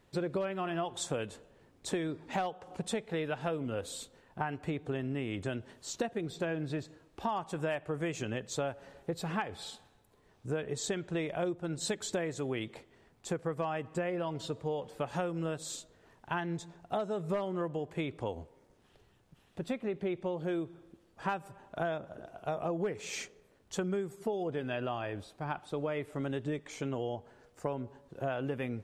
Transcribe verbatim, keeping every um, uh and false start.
that are going on in Oxford to help particularly the homeless and people in need. And Stepping Stones is part of their provision. It's a, it's a house that is simply open six days a week to provide day-long support for homeless and other vulnerable people, particularly people who have a, a, a wish to move forward in their lives, perhaps away from an addiction or from uh, living